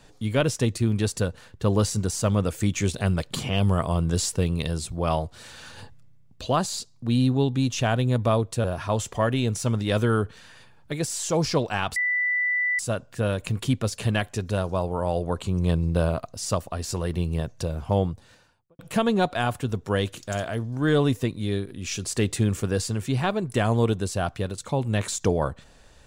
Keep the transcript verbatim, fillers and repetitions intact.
You got to stay tuned just to, to listen to some of the features and the camera on this thing as well. Plus, we will be chatting about uh, House Party and some of the other, I guess, social apps that uh, can keep us connected uh, while we're all working and uh, self-isolating at uh, home. Coming up after the break, I, I really think you, you should stay tuned for this. And if you haven't downloaded this app yet, it's called Nextdoor.